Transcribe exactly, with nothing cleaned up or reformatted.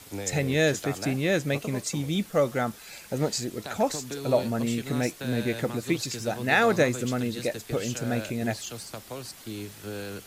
ten years, fifteen years making a T V program, as much as it would cost a lot of money, you can make maybe a couple of features for that. Nowadays, the money that gets put into making an F